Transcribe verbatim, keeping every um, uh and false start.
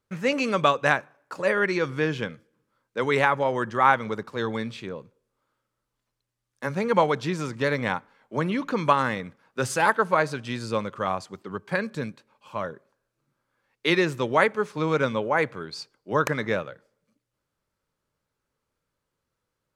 I'm thinking about that clarity of vision that we have while we're driving with a clear windshield. And think about what Jesus is getting at. When you combine the sacrifice of Jesus on the cross with the repentant heart, it is the wiper fluid and the wipers working together.